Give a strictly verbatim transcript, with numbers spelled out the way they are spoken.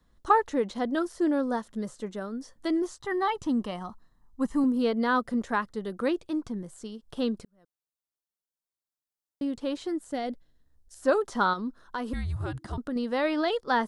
Partridge had no sooner left Mister Jones than Mister Nightingale, with whom he had now contracted a great intimacy, came to him. Salutation said, "So, Tom, I hear you had company very late last